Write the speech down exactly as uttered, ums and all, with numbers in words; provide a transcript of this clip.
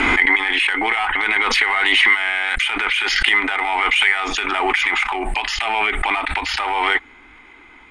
Gminy Lisia Góra. Wynegocjowaliśmy przede wszystkim darmowe przejazdy dla uczniów szkół podstawowych, ponadpodstawowych.